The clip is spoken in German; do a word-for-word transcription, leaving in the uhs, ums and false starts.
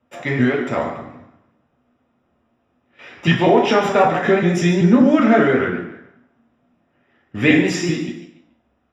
gehört haben. Die Botschaft aber können sie nur hören, wenn sie